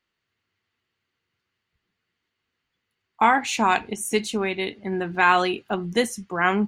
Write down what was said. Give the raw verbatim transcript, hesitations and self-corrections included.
Aarschot is situated in the valley of this brown